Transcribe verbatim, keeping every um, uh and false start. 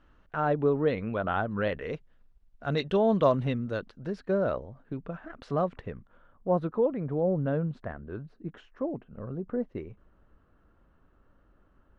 I will ring when I am ready." And it dawned on him that this girl, who perhaps loved him, was, according to all known standards, extraordinarily pretty.